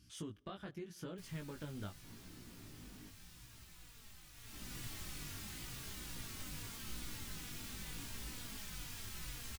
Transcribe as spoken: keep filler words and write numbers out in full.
सोदपाखातीर search हें बटण दाम.